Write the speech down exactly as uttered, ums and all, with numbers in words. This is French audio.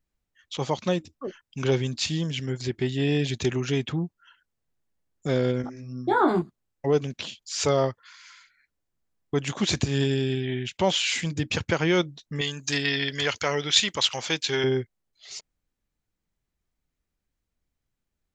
sur Fortnite. Donc j'avais une team, je me faisais payer, j'étais logé et tout. Euh, Bien. ouais, donc ça. Ouais, du coup, c'était, je pense, une des pires périodes, mais une des meilleures périodes aussi, parce qu'en fait, euh,